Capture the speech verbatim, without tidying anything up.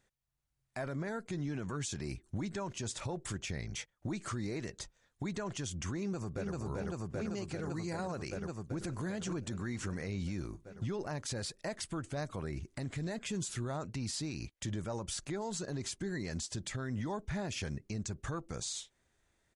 At American University, we don't just hope for change, we create it. We don't just dream of a better world, we make it a reality. With a graduate degree from A U, you'll access expert faculty and connections throughout D C to develop skills and experience to turn your passion into purpose.